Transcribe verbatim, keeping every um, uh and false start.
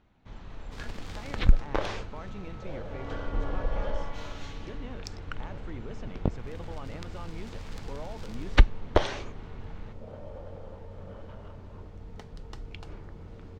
Tired of ads barging into your favorite news podcasts? Good news. Ad-free listening is available on Amazon Music for all the music.